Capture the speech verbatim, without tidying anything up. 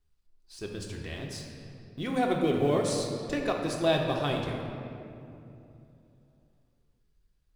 said Mister Dance. "You have a good horse. Take up this lad behind you."